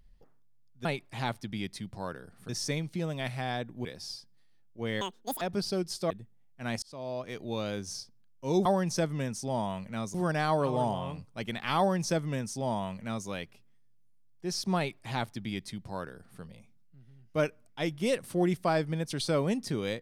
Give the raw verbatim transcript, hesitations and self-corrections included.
This might have to be a two-parter. For the same feeling I had with this, where this episode started and I saw it was over an hour and seven minutes long, and I was over an hour, hour long, long, like an hour and seven minutes long, and I was like, this might have to be a two-parter for me. Mm-hmm. But I get forty-five minutes or so into it,